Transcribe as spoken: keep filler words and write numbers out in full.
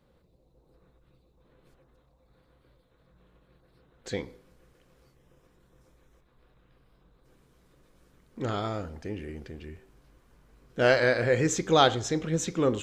Sim. Ah, entendi, entendi. É, é- é reciclagem, sempre reciclando